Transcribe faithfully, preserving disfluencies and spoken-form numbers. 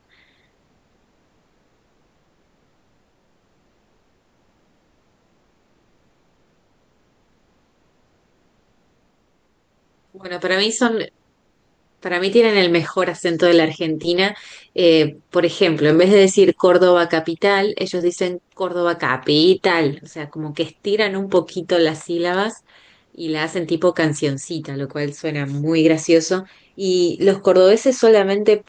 Bueno, para mí son, para mí tienen el mejor acento de la Argentina. Eh, por ejemplo, en vez de decir Córdoba capital, ellos dicen Córdoba capital. O sea, como que estiran un poquito las sílabas y la hacen tipo cancioncita, lo cual suena muy gracioso. Y los cordobeses solamente